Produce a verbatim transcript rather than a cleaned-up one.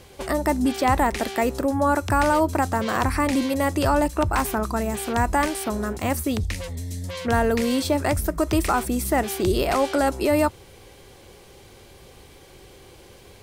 angkat bicara terkait rumor kalau Pratama Arhan diminati oleh klub asal Korea Selatan Songnam F C. Melalui Chief Executive Officer C E O klub Yoyok